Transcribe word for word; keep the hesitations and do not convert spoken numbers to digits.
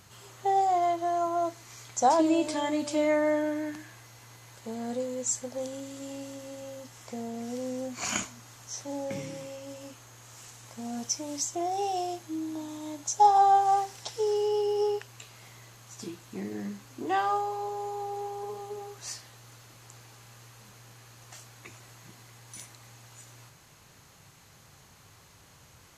little tiny, tiny terror. Go to sleep, go to sleep, go to sleep, my doggy. Stick your nose.